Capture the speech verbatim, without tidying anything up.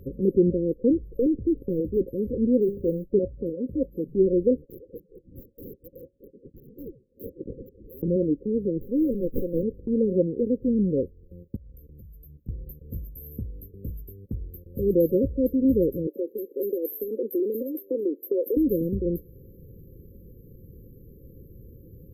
mit dem Baukunst und Fußball geht auch in die Richtung der zweiundvierzigjährige. Monika war früher Nationalspielerin ihres Landes. Bei der derzeitigen Weltmeisterschaft in Deutschland und Dänemark belegt der Ungarn den